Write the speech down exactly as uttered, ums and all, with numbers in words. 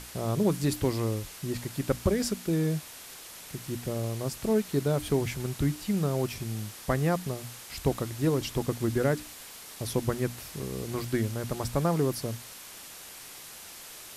А, ну вот здесь тоже есть какие-то пресеты, какие-то настройки, да, все, в общем, интуитивно, очень понятно, что как делать, что как выбирать. Особо нет э, нужды на этом останавливаться.